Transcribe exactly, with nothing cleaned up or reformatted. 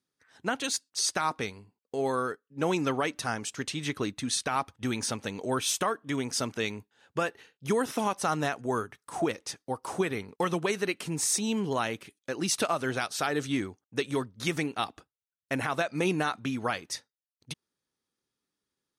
Not just stopping or knowing the right time strategically to stop doing something or start doing something, but your thoughts on that word, quit or quitting, or the way that it can seem like, at least to others outside of you, that you're giving up and how that may not be right.